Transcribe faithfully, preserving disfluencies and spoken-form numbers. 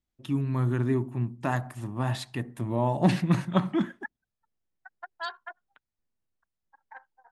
Aqui um magardeu com taco de basquetebol.